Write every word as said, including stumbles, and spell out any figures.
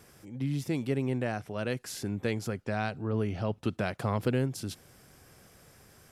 do you think getting into athletics and things like that really helped with that confidence? Is